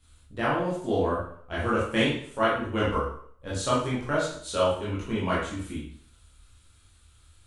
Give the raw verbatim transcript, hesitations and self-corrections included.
Down on the floor, I heard a faint, frightened whimper, and something pressed itself in between my two feet.